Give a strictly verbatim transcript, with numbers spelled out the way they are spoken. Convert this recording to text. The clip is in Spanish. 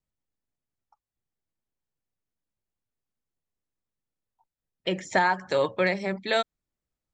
Exacto. Por ejemplo,